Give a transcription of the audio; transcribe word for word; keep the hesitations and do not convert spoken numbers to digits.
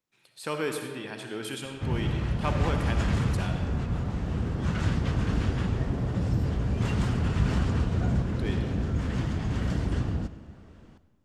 消费群体还是留学生多一点，他不会开门回家的。对的。